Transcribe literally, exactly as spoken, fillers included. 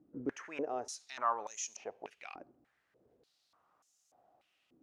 between us and our relationship with God.